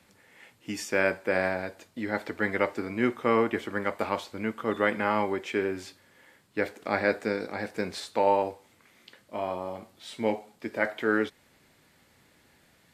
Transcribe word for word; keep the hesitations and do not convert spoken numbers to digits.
He said that you have to bring it up to the new code. You have to bring up the house to the new code right now, which is you have to, I had to I have to install uh, smoke detectors.